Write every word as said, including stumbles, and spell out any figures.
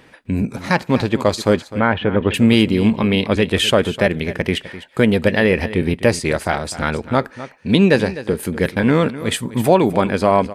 Hát mondhatjuk azt, hogy másodlagos médium, ami az egyes sajtótermékeket is könnyebben elérhetővé teszi a felhasználóknak. Mindezettől függetlenül, és valóban ez a